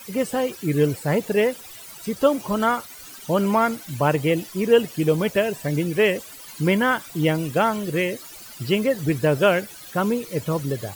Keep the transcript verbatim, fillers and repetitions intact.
ᱵᱟᱨᱜᱮᱥᱟᱭ ᱤᱨᱟᱹᱞ ᱥᱟᱹᱦᱤᱛ ᱨᱮ ᱪᱤᱛᱳᱢ ᱠᱷᱚᱱᱟᱜ ᱚᱱᱢᱟᱱ ᱵᱟᱨᱜᱮᱞ ᱤᱨᱟᱹᱞ ᱠᱤᱞᱳᱢᱤᱴᱟᱨ ᱥᱟᱹᱜᱤᱧ ᱨᱮ ᱢᱮᱱᱟᱜ ᱤᱭᱟᱝᱜᱟᱝ ᱨᱮ ᱡᱮᱜᱮᱫ ᱵᱤᱨᱫᱟᱹᱜᱟᱲ ᱠᱟᱹᱢᱤ ᱮᱛᱚᱦᱚᱵ ᱞᱮᱫᱟ ᱾